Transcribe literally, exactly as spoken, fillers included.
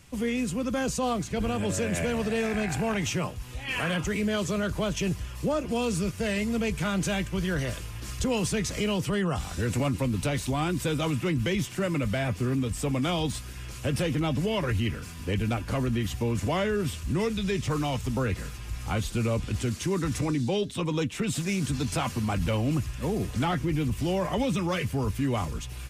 Movies with the best songs coming up. We'll sit and spin with the Daily Mix Morning Show. Right after emails on our question, what was the thing that made contact with your head? two oh six, eight oh three, rock. Here's one from the text line. Says, I was doing base trim in a bathroom that someone else had taken out the water heater. They did not cover the exposed wires, nor did they turn off the breaker. I stood up and took two hundred twenty volts of electricity to the top of my dome. Oh. Knocked me to the floor. I wasn't right for a few hours.